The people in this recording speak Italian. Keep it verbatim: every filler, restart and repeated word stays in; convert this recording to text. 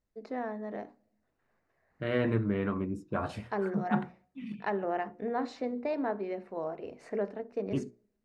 del genere. Eh, nemmeno, mi dispiace. Allora, allora, nasce in te ma vive fuori. Se lo trattieni, Sì.